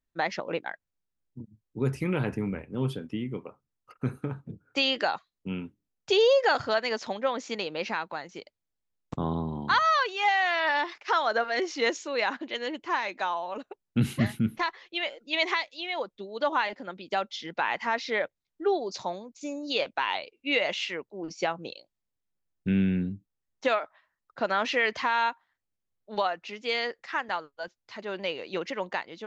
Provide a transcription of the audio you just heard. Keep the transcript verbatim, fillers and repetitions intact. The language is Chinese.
在手里边儿。不过听着还挺美，那我选第一个吧。第一个，嗯，第一个和那个从众心理没啥关系。哦，哦耶！看我的文学素养真的是太高了。他因为因为他因为我读的话也可能比较直白，他是露从今夜白，月是故乡明。嗯，就是可能是他，我直接看到的，他就那个有这种感觉，就